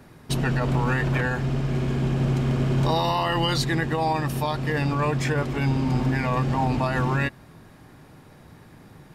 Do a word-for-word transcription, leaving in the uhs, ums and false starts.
Let's pick up a rig there. Oh, I was gonna go on a fucking road trip and, you know, going by a rig.